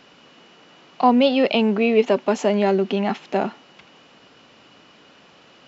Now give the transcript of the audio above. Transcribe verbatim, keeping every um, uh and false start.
or make you angry with the person you're looking after